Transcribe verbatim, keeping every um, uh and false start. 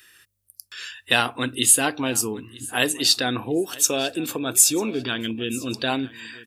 Ja, und ich sag mal so, als ich dann hoch zur Information gegangen bin und dann